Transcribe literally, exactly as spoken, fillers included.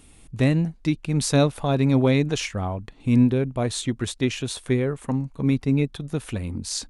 Then Dick himself hiding away in the shroud, hindered by superstitious fear from committing it to the flames.